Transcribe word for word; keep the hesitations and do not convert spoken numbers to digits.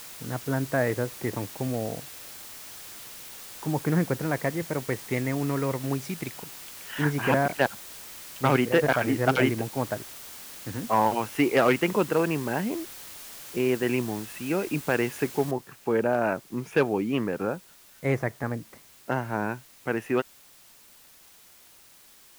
Una planta de esas que son como, como que uno se encuentra en la calle, pero pues tiene un olor muy cítrico. Y ni siquiera, ah, ni ahorita, siquiera se parece ahorita, al limón como tal. Uh-huh. Oh, sí, ahorita he encontrado una imagen eh, de limoncillo y parece como que fuera un cebollín, ¿verdad? Exactamente. Ajá, parecido a...